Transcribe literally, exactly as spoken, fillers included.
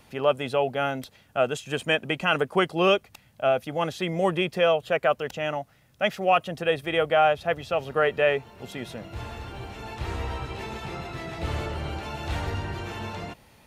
If you love these old guns, uh, this is just meant to be kind of a quick look. Uh, if you want to see more detail, check out their channel. Thanks for watching today's video, guys. Have yourselves a great day. We'll see you soon.